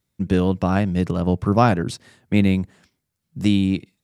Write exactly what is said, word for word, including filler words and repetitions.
billed by mid-level providers, meaning the